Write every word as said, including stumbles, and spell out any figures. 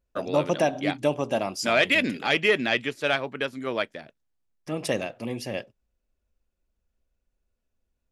Don't put that. Yeah. Don't put that on. No, I didn't. I didn't. I just said I hope it doesn't go like that. Don't say that. Don't even say it.